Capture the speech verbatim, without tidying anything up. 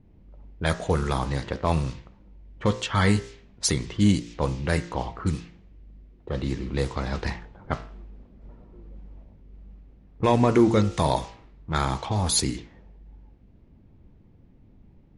และคนเราเนี่ยจะต้องชดใช้สิ่งที่ตนได้ก่อขึ้นจะดีหรือเลวก็แล้วแต่นะครับเรามาดูกันต่อมาข้อสี่